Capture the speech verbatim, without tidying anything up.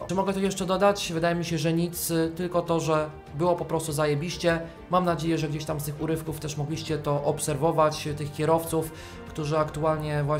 Czy mogę coś jeszcze dodać? Wydaje mi się, że nic, tylko to, że było po prostu zajebiście. Mam nadzieję, że gdzieś tam z tych urywków też mogliście to obserwować, tych kierowców, którzy aktualnie właśnie